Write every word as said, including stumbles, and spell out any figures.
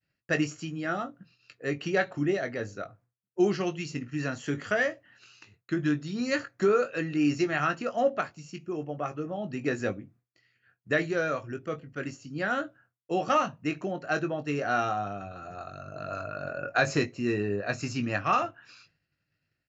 palestinien euh, qui a coulé à Gaza. Aujourd'hui, c'est plus un secret que de dire que les Émiratis ont participé au bombardement des Gazaouis. D'ailleurs, le peuple palestinien aura des comptes à demander à, à, cette, à ces Émirats